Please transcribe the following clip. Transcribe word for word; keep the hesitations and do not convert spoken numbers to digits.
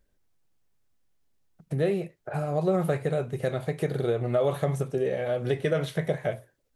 ابتدائي آه والله ما فاكر قد كده، انا فاكر من اول خمسه ابتدائي، قبل كده مش فاكر حاجه.